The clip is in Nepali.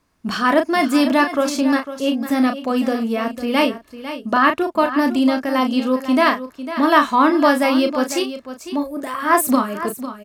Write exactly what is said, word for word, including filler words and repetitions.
भारतमा जेब्रा क्रसिङमा एकजना पैदल यात्रीलाई बाटो कट्न दिनका लागि रोकिँदा मलाई हर्न बजाइएपछि म उदास भएको थिएँ।